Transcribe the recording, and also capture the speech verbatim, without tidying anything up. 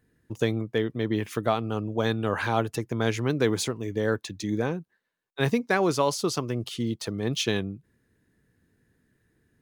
something they maybe had forgotten on when or how to take the measurement. They were certainly there to do that. And I think that was also something key to mention